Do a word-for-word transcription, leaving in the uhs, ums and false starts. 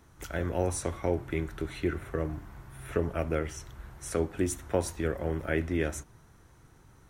I'm also hoping to hear from, from others, so please post your own ideas.